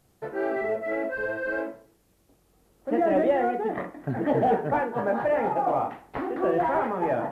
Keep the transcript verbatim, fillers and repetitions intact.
C'est très bien. Fan comme un prince, quoi. C'est ça, les femmes, mon gars.